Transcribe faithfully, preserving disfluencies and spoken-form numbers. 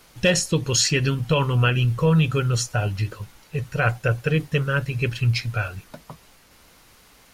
Il testo possiede un tono malinconico e nostalgico e tratta tre tematiche principali.